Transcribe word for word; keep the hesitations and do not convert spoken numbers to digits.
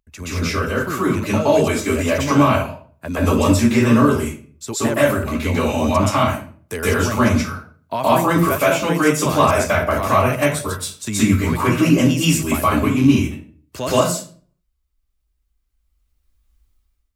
to ensure their crew can always go the extra mile, and the ones who get in early, so everyone can go home on time. There's Grainger, offering professional-grade supplies backed by product experts, so you can quickly and easily find what you need. Plus,